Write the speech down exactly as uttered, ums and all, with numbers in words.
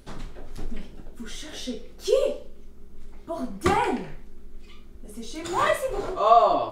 Mais vous cherchez qui? Bordel! C'est chez moi si vous... Oh!